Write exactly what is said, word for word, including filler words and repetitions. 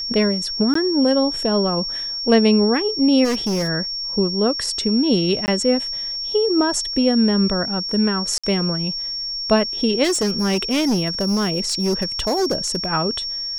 There is one little fellow living right near here who looks to me as if he must be a member of the mouse family, but he isn't like any of the mice you have told us about.